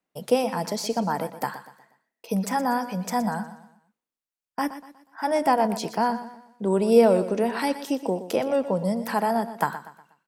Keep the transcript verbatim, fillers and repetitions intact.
에게 아저씨가 말했다. 괜찮아, 괜찮아. 앗! 하늘다람쥐가 놀이의 얼굴을 핥히고 깨물고는 달아났다.